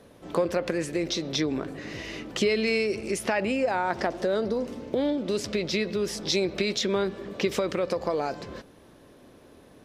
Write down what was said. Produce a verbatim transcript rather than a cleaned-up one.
contra a presidente Dilma, que ele estaria acatando um dos pedidos de impeachment que foi protocolado.